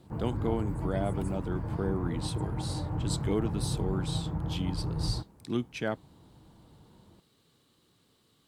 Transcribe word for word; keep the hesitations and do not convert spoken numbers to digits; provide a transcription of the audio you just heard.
Don't go and grab another prayer resource. Just go to the source, Jesus. Luke chapter